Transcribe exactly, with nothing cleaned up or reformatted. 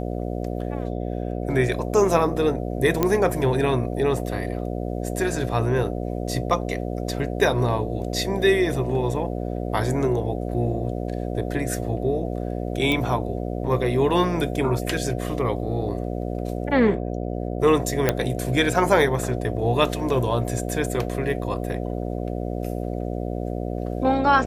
근데 이제 어떤 사람들은, 내 동생 같은 경우는 이런 이런 스타일이야. 스트레스를 받으면 집 밖에 절대 안 나가고 침대 위에서 누워서 맛있는 거 먹고 넷플릭스 보고 게임하고 뭐 약간 이런 느낌으로 스트레스를 풀더라고. 응. 너는 지금 약간 이 두 개를 상상해봤을 때 뭐가 좀 더 너한테 스트레스가 풀릴 것 같아? 뭔가